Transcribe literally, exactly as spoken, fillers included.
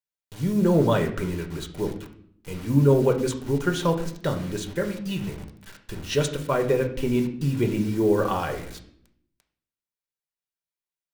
You know my opinion of Miss Gwilt, and you know what Miss Gwilt herself has done this very evening to justify that opinion even in your eyes.